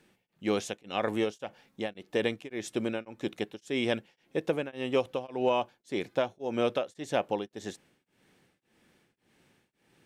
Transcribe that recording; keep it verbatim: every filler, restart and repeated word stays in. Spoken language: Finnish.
Joissakin arvioissa jännitteiden kiristyminen on kytketty siihen, että Venäjän johto haluaa siirtää huomiota sisäpoliittisesta